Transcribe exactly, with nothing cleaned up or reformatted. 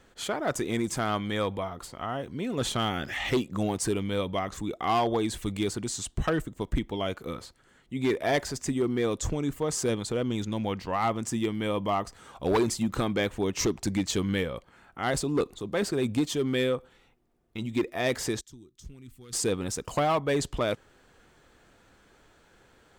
Shout out to Anytime Mailbox. All right. Me and LaShawn hate going to the mailbox. We always forget. So this is perfect for people like us. You get access to your mail twenty-four seven. So that means no more driving to your mailbox or waiting until you come back for a trip to get your mail. All right. So look, so basically they get your mail and you get access to it twenty-four seven. It's a cloud-based platform.